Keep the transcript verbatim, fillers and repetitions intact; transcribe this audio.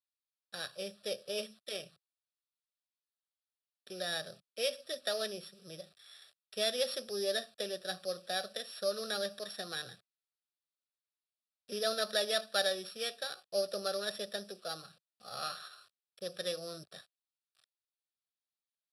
Ah, este, este, claro. Este está buenísimo, mira. ¿Qué harías si pudieras teletransportarte solo una vez por semana? ¿Ir a una playa paradisíaca o tomar una siesta en tu cama? Ah, qué pregunta.